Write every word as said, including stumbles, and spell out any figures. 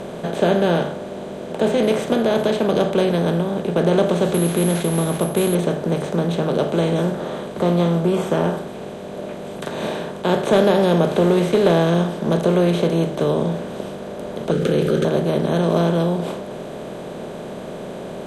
Sana, kasi next month ata siya mag-apply ng ano, ipadala pa sa Pilipinas yung mga papeles at next month siya mag-apply ng kanyang visa. At sana nga matuloy sila, matuloy siya dito. Pag-pray ko talaga na araw-araw.